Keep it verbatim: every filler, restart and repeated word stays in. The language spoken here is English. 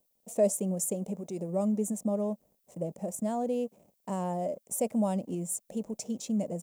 The first thing was seeing people do the wrong business model for their personality. Uh, second one is people teaching that there's